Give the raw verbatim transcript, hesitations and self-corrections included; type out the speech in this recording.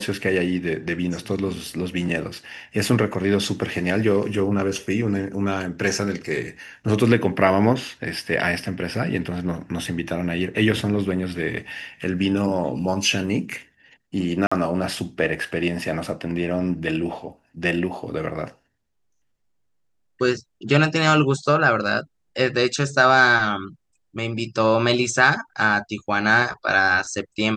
que hay allí de, de vinos, todos los, los viñedos. Es un recorrido súper genial. Yo, yo una vez fui una, una empresa del que nosotros le comprábamos este, a esta empresa y entonces no- nos invitaron a ir. Ellos son los dueños de el vino Montchanic y no, no, una súper experiencia. Nos atendieron de lujo, de lujo, de verdad. Pues yo no he tenido el gusto, la verdad. Eh, de hecho, estaba, me invitó Melissa a Tijuana para septiembre.